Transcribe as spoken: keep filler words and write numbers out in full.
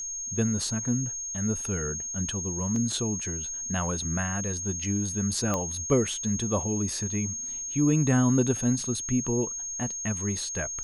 then the second and the third, until the Roman soldiers, now as mad as the Jews themselves, burst into the holy city, hewing down the defenseless people at every step.